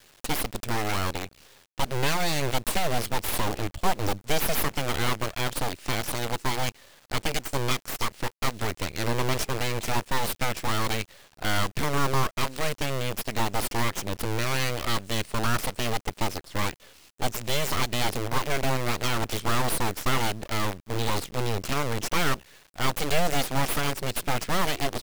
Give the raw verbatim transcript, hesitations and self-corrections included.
participatory reality. But marrying the two is what's so important. This is something that I've been absolutely fascinated with lately. I think it's the next step for everything. In an dimensional being to a full spirituality, uh, paranormal, everything needs to go this direction. It's a marrying of the philosophy with the physics, right? It's these ideas and what you're doing right now, which is why I was so excited uh, when you guys, when you and Tom reached out uh, to do this more science meets spirituality. It was